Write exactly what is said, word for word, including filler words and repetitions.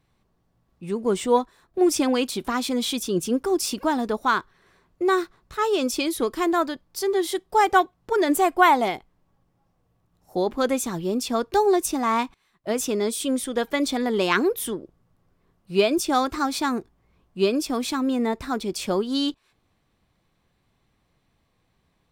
如果说目前为止发生的事情已经够奇怪了的话，那他眼前所看到的真的是怪到不能再怪了。活泼的小圆球动了起来，而且呢，迅速的分成了两组。圆球套上，圆球上面呢套着球衣，